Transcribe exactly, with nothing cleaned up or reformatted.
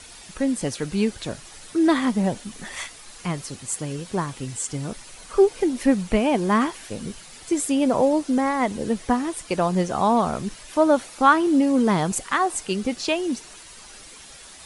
The princess rebuked her. "Madam," answered the slave, laughing still, "who can forbear laughing to see an old man with a basket on his arm, full of fine new lamps, asking to change